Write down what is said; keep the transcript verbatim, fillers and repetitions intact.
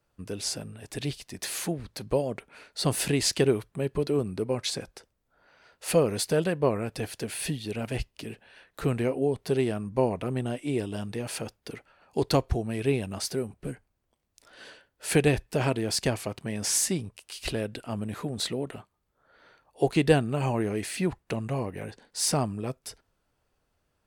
händelsen ett riktigt fotbad som friskade upp mig på ett underbart sätt. Föreställ dig bara att efter fyra veckor kunde jag återigen bada mina eländiga fötter och ta på mig rena strumpor. För detta hade jag skaffat mig en zinkklädd ammunitionslåda. Och i denna har jag i fjorton dagar samlat